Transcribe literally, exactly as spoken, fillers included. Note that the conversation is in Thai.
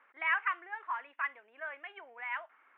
แล้วทำเรื่องขอรีฟันเดี๋ยวนี้เลยไม่อยู่แล้ว